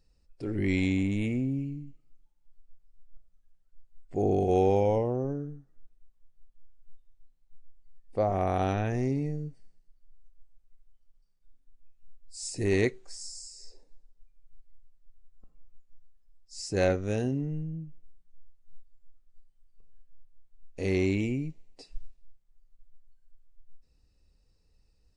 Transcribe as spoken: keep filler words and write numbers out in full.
three, four, five, six, seven, eight,